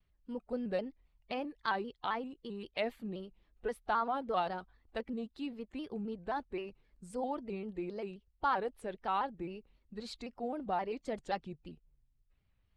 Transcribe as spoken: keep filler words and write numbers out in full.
Mukundan, N I I A F ਨੇ ਪ੍ਰਸਤਾਵਾਂ ਦੁਆਰਾ ਤਕਨੀਕੀ ਵਿੱਤੀ ਉਮੀਦਾਂ ਤੇ ਜ਼ੋਰ ਦੇਣ ਦੇ ਲਈ ਭਾਰਤ ਸਰਕਾਰ ਦੇ ਦ੍ਰਿਸ਼ਟੀਕੋਣ ਬਾਰੇ ਚਰਚਾ ਕੀਤੀ।